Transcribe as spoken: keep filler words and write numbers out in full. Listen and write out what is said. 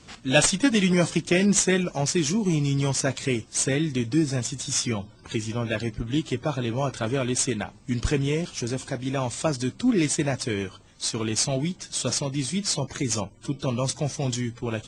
La cité de l'Union africaine scelle en ces jours une union sacrée, celle de deux institutions, président de la République et Parlement à travers le Sénat. Une première, Joseph Kabila en face de tous les sénateurs. Sur les cent huit, soixante-dixhuit sont présents, toutes tendances confondues pour la